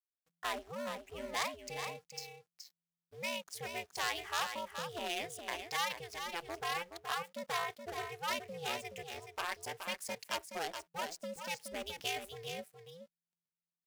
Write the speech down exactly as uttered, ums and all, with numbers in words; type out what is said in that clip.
I hope you liked it. Next we will tie half of the hairs and tie using rubber band. After that, we will divide the hairs into two parts and fix it upwards. Watch these steps very carefully.